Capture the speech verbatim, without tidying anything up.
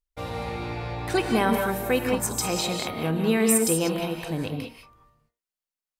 Click now for a free consultation at your nearest D M K clinic.